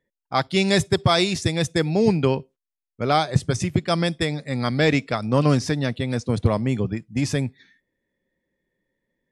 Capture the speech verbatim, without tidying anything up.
Aquí en este país, en este mundo, ¿verdad? Específicamente en, en América, no nos enseñan quién es nuestro amigo. D- dicen,